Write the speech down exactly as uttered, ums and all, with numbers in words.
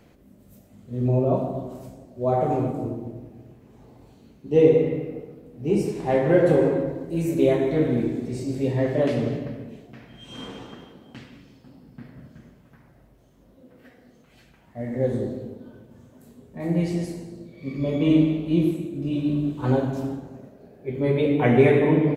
removal of water molecule. Then this hydrazone is reacted with, this is the hydrazone, hydrazone, and this is, it may be, if the another, it may be aldehyde group,